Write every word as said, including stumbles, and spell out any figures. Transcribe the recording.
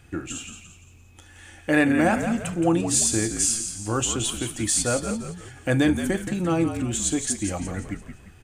And in Matthew twenty-six, verses fifty-seven, and then fifty-nine through sixty, I'm going to be